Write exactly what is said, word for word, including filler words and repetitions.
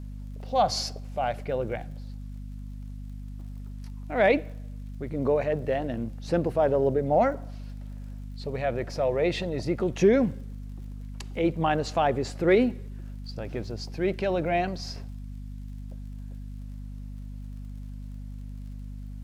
plus five kilograms. All right, we can go ahead then and simplify that a little bit more. So we have the acceleration is equal to eight minus five is three. So that gives us three kilograms